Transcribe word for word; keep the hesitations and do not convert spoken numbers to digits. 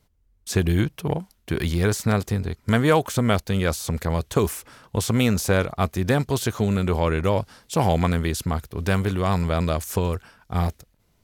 ser det ut då. Du ger ett snällt intryck. Men vi har också mött en gäst som kan vara tuff och som inser att i den positionen du har idag så har man en viss makt och den vill du använda för att